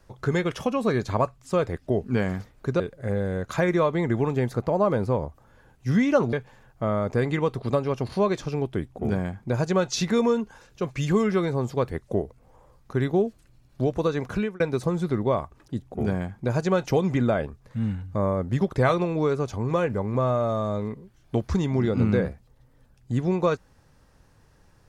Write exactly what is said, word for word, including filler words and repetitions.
금액을 쳐줘서 이제 잡았어야 됐고 네. 그다음 에, 카이리 어빙, 르브론 제임스가 떠나면서 유일한 어, 댄 길버트 구단주가 좀 후하게 쳐준 것도 있고 네. 네, 하지만 지금은 좀 비효율적인 선수가 됐고 그리고 무엇보다 지금 클리블랜드 선수들과 있고 네. 네, 하지만 존 빌라인 음. 어, 미국 대학농구에서 정말 명망 높은 인물이었는데 음. 이분과